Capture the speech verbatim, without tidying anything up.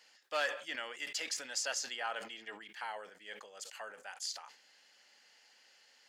But, you know, it takes the necessity out of needing to repower the vehicle as part of that stop.